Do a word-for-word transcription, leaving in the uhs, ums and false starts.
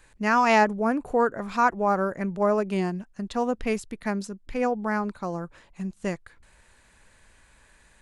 Now add one quart of hot water and boil again until the paste becomes a pale brown color and thick.